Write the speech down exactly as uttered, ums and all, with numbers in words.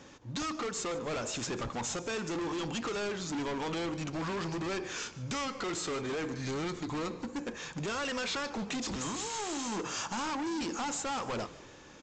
deux Colson. Voilà, si vous ne savez pas comment ça s'appelle, vous allez au rayon bricolage, vous allez voir le vendeur, vous dites bonjour, je voudrais deux Colson. Et là, vous dites, euh, c'est quoi? Vous dites, ah, les machins qu'on clique. Ah oui, ah ça, voilà.